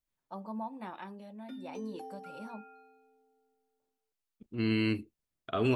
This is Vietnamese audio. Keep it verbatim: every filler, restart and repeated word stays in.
Ông có món nào ăn cho nó giải nhiệt cơ thể không? Ừm, ở